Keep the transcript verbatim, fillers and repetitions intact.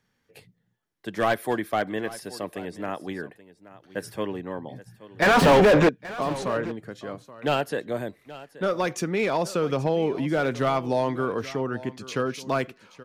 To drive forty-five minutes to something is not weird. That's totally normal. And I think that, that oh, I'm sorry, I didn't cut you off. No, that's it. Go ahead. No, like to me, also the whole you got to drive longer or shorter, get to church. Like